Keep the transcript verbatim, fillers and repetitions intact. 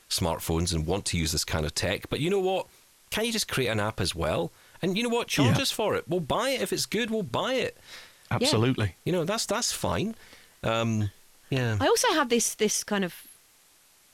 smartphones and want to use this kind of tech. But you know what? Can you just create an app as well? And you know what? Charge yeah. us for it. We'll buy it. If it's good, we'll buy it. Absolutely. Yeah. You know, that's that's fine. Um, yeah. I also have this this kind of